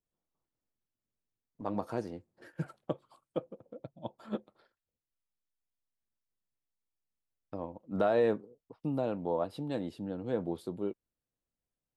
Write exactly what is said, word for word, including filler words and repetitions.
막막하지. 어, 나의 훗날 뭐 한 십 년, 이십 년 후의 모습을